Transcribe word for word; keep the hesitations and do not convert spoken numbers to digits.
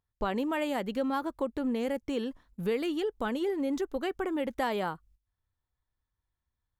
பனிமழை அதிகமாக கொட்டும் நேரத்தில் வெளியில் பனியில் நின்று புகைப்படம் எடுத்தாயா?